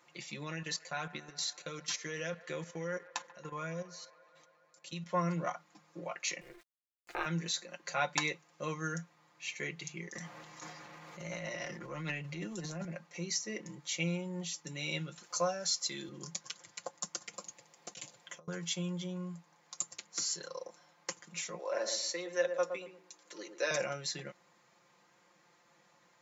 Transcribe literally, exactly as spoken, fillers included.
If you want to just copy this code straight up, go for it. Otherwise, keep on watching. I'm just going to copy it over straight to here. And what I'm going to do is I'm going to paste it and change the name of the class to color changing Sil. Control S, save that puppy, delete that, obviously don't